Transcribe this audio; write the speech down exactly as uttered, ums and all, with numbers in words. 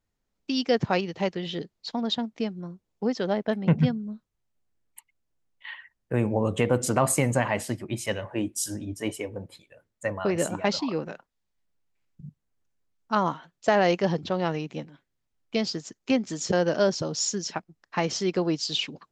第一个怀疑的态度就是充得上电吗？不会走到一半没电吗？对，我觉得直到现在还是有一些人会质疑这些问题的，在马来会的，还西亚的话。是有的啊。再来一个很重要的一点呢，电子电子车的二手市场还是一个未知数。